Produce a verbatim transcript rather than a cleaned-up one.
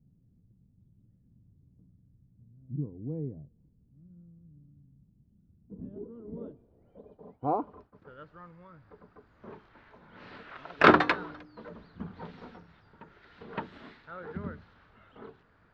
You're way up. Yeah, that's run one. Huh? So that's run one. How was yours?